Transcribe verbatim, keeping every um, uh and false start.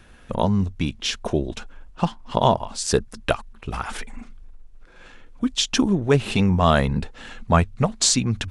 On the beach called, "Ha, ha," said the duck, laughing, which to a waking mind might not seem to